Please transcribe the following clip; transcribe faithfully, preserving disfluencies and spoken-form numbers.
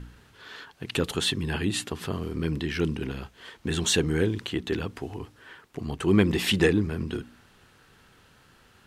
avec quatre séminaristes, enfin euh, même des jeunes de la Maison Samuel qui étaient là pour, pour m'entourer, même des fidèles, même de